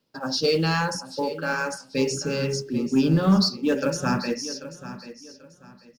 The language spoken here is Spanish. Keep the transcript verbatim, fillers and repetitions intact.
ballenas, focas, peces, pingüinos y otras aves.